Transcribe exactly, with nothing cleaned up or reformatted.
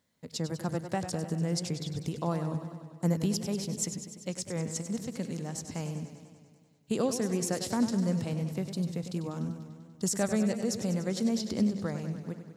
recovered better than those treated with the oil, and that these patients ex- experienced significantly less pain. He also researched phantom limb pain in fifteen fifty-one, discovering that this pain originated in the brain, which